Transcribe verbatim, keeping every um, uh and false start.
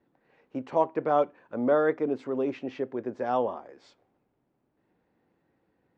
He talked about America and its relationship with its allies.